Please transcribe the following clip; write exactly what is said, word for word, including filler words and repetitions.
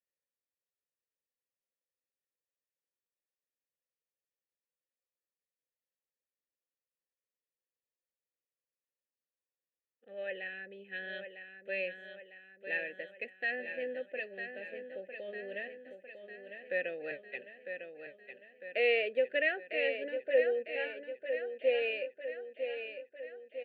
Hola, mija. Hola, Pues hola, la verdad es que estás haciendo preguntas un poco duras, pero bueno, pero bueno, pero Eh, yo creo que es Eh, una yo creo, pregunta eh, yo creo que, que, que, que,